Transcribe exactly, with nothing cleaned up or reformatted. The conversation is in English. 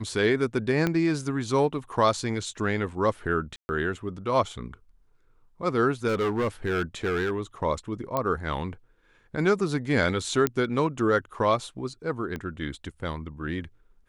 say that the Dandy is the result of crossing a strain of rough-haired terriers with the Dachshund, others that a rough-haired terrier was crossed with the Otterhound, and others again assert that no direct cross was ever introduced to found the breed,